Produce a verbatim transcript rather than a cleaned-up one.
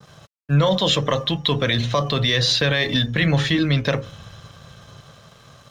Noto soprattutto per il fatto di essere il primo film interpretato